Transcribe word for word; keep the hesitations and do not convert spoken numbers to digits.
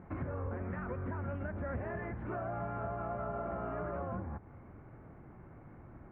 And now it's time to let your head explode.